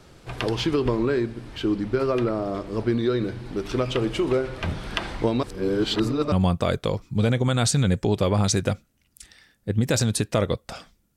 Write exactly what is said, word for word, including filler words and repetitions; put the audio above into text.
הראש שיבר בר לייב, כשהוא דיבר על הרביני יוינה בתחילת שערי תשובה, הוא אמר שזה... Omaan taitoon. Mutta ennen kuin mennään sinne, niin puhutaan vähän siitä, että mitä se nyt sitten tarkoittaa.